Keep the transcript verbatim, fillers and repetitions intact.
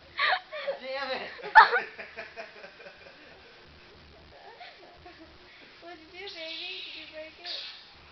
Damn it! What'd you do, baby? Did you break it?